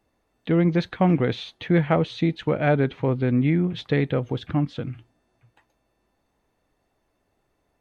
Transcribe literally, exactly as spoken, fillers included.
During this Congress, two House seats were added for the new state of Wisconsin.